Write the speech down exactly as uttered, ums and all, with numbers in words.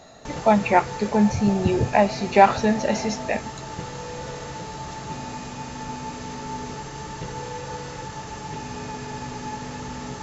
contract to continue as Jackson's assistant.